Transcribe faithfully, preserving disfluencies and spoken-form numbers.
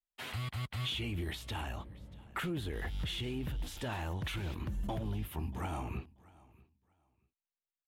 Shave your style. Cruiser Shave Style Trim. Only from Brown.